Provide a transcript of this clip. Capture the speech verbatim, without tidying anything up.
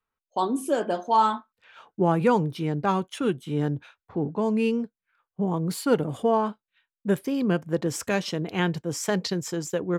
黄色的花。我用剪刀去剪蒲公英。黄色的花。The theme of the discussion and the sentences that we're